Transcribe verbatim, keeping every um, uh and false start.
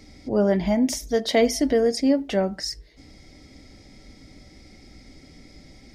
will enhance the traceability of drugs